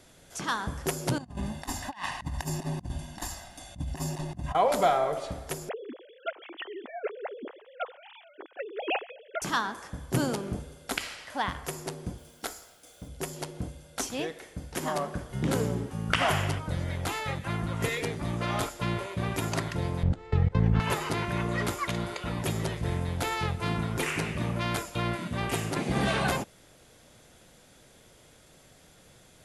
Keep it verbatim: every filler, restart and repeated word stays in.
Tuck, boom, clap. How about tuck, boom, clap. Tick, tock, boom, clap. Tick, tock,